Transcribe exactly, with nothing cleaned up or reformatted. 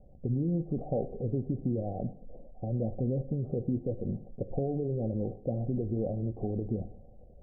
The mules would halt every fifty yards, and after resting for a few seconds, the poor willing animal started of their own accord again.